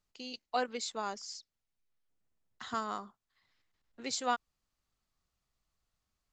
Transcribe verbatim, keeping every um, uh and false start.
कि और विश्वास। हाँ, विश्वास।